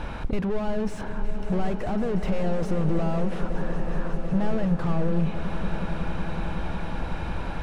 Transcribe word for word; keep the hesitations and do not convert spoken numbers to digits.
It was, like other tales of love, melancholy.